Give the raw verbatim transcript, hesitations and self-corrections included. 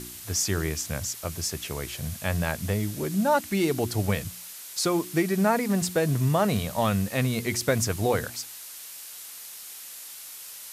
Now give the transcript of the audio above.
the seriousness of the situation and that they would not be able to win. So they did not even spend money on any expensive lawyers.